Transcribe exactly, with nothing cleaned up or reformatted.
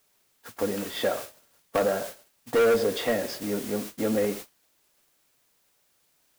to put in the show. But uh, there's a chance you, you, you may